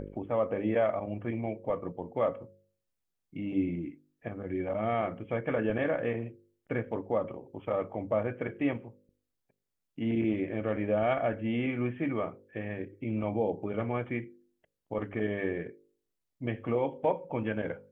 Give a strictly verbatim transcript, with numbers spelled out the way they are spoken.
puse la batería a un ritmo cuatro por cuatro. Y en realidad, tú sabes que la llanera es tres por cuatro, o sea, compás de tres tiempos. Y en realidad allí Luis Silva eh, innovó, pudiéramos decir, porque mezcló pop con llanera.